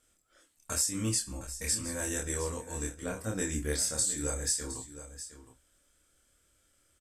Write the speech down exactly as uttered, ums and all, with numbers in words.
Asimismo, es medalla de oro o de plata de diversas ciudades europeas.